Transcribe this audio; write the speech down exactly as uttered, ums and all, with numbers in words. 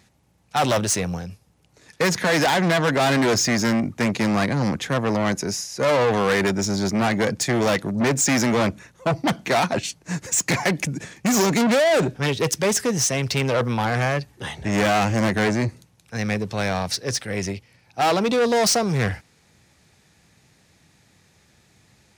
I'd love to see him win. It's crazy. I've never gone into a season thinking like, oh, Trevor Lawrence is so overrated. This is just not good. To like mid-season going, oh my gosh, this guy, he's looking good. I mean, it's basically the same team that Urban Meyer had. I know. Yeah, isn't that crazy? And they made the playoffs. It's crazy. Uh, let me do a little something here.